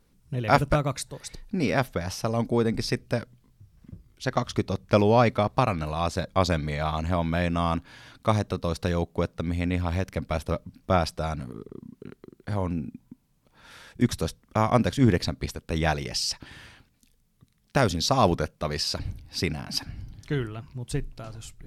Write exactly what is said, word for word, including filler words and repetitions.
neljä kertaa kaksitoista. Niin, F P S:llä on kuitenkin sitten se kaksikymmentä ottelua aikaa parannella ase- asemiaan. He on meinaan kaksitoista joukkuetta, mihin ihan hetken päästä päästään. He on yksitoista, äh, anteeksi, yhdeksän pistettä jäljessä. Täysin saavutettavissa sinänsä. Kyllä, mutta sitten taas jos